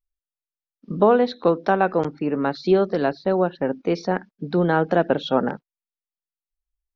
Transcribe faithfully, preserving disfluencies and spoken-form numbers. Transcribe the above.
Vol escoltar la confirmació de la seua certesa d'una altra persona.